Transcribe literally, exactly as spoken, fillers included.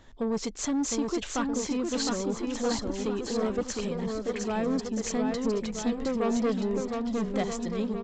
Or was it some secret faculty of the soul, telepathy, or of its kin, that roused and sent her to keep the rendezvous with destiny?